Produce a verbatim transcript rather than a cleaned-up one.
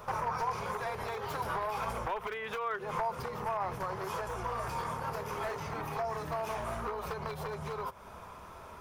Both of these A J too, bro. Both of these yours? Yeah, both these mine right here. Check these floaters on them. You know what I'm saying? Make sure you get them.